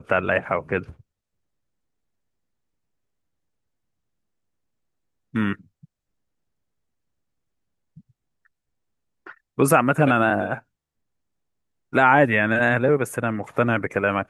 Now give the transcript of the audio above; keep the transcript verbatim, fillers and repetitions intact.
بتاع اللائحة وكده. امم بص عامة أنا، لا عادي يعني، أنا أهلاوي بس أنا مقتنع بكلامك